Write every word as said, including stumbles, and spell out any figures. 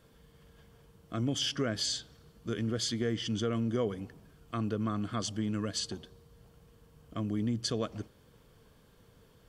I must stress that investigations are ongoing and a man has been arrested, and we need to let the